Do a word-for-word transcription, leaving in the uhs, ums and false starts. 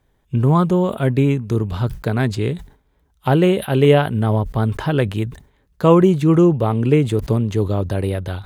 ᱱᱚᱶᱟ ᱫᱚ ᱟᱹᱰᱤ ᱫᱩᱨᱵᱷᱟᱜᱽ ᱠᱟᱱᱟ ᱡᱮ ᱟᱞᱮ ᱟᱞᱮᱭᱟᱜ ᱱᱟᱶᱟ ᱯᱟᱱᱛᱷᱟ ᱞᱟᱹᱜᱤᱫ ᱠᱟᱹᱣᱰᱤ ᱡᱩᱲᱩ ᱵᱟᱝᱞᱮ ᱡᱚᱛᱚᱱ ᱡᱚᱜᱟᱣ ᱫᱟᱲᱮᱭᱟᱫᱟ ᱾